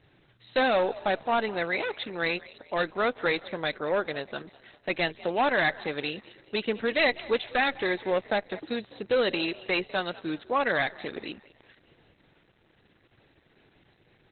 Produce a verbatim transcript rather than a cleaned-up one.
So, by plotting the reaction rates, or growth rates for microorganisms, against the water activity, we can predict which factors will affect a food's stability based on the food's water activity.